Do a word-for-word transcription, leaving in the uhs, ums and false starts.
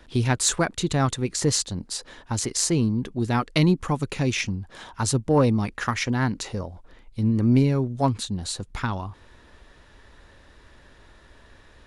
He had swept it out of existence, as it seemed, without any provocation, as a boy might crush an ant-hill, in the mere wantonness of power.